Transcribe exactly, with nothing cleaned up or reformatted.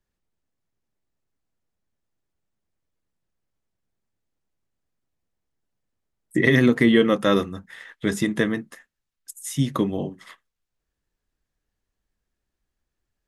Sí, es lo que yo he notado, ¿no? Recientemente. Sí, como